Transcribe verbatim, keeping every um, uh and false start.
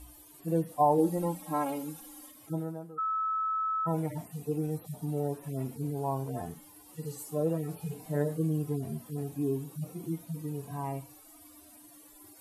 There's always enough time. And remember, time you're giving yourself more time in the long run. So just slow down, take care of the knee joint in front of you, look at your kids in the eye,